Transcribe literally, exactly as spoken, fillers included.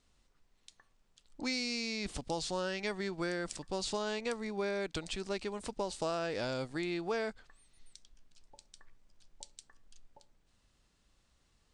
Whee! Football's flying everywhere, football's flying everywhere. Don't you like it when footballs fly everywhere?